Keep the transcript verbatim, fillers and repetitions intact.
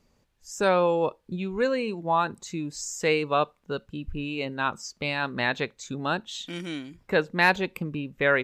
So you really want to save up the P P and not spam magic too much, because mm-hmm. magic can be very